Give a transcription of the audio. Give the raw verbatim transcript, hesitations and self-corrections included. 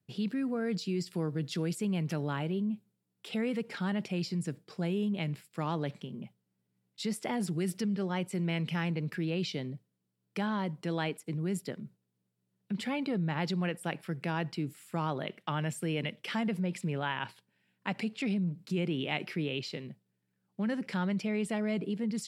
Hebrew words used for rejoicing and delighting carry the connotations of playing and frolicking. Just as wisdom delights in mankind and creation, God delights in wisdom. I'm trying to imagine what it's like for God to frolic, honestly, and it kind of makes me laugh. I picture him giddy at creation. One of the commentaries I read even described